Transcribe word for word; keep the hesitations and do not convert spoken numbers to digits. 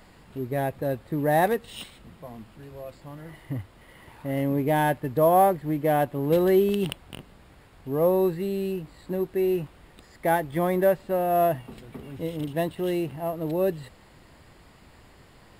We got uh, two rabbits. We found three lost hunters. And we got the dogs. We got the Lily, Rosie, Snoopy. Scott joined us uh, eventually out in the woods.